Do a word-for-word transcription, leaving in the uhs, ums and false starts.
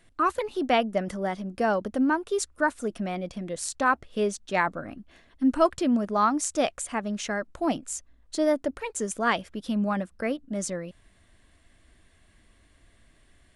Often he begged them to let him go, but the monkeys gruffly commanded him to stop his jabbering, and poked him with long sticks having sharp points, so that the prince's life became one of great misery.